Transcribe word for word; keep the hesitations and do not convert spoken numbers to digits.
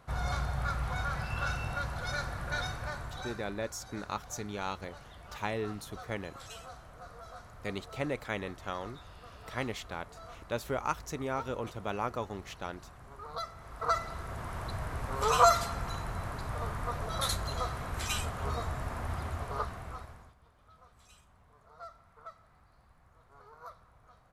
der letzten achtzehn Jahre teilen zu können. Denn ich kenne keinen Town, keine Stadt, das für achtzehn Jahre unter Belagerung stand.